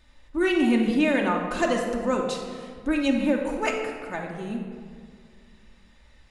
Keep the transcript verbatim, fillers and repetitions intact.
"Bring him here, and I'll cut his throat. Bring him here quick," cried he.